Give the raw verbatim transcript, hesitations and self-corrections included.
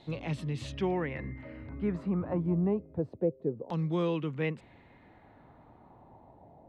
as an historian gives him a unique perspective on world events.